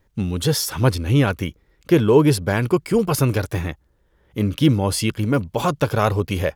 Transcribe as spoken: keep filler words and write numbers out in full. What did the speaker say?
مجھے سمجھ نہیں آتی کہ لوگ اس بینڈ کو کیوں پسند کرتے ہیں۔ ان کی موسیقی میں بہت تکرار ہوتی ہے۔